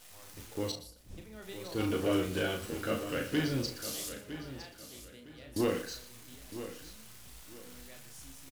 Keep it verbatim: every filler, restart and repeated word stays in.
Of course, turn the volume down for copyright reasons. Works. Works.